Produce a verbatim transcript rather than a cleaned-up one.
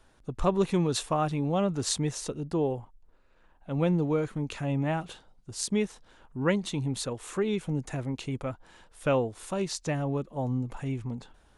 The publican was fighting one of the smiths at the door, and when the workman came out, the smith, wrenching himself free from the tavern keeper, fell face downward on the pavement.